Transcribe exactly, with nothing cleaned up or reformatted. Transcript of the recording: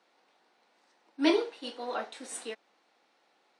Many people are too scared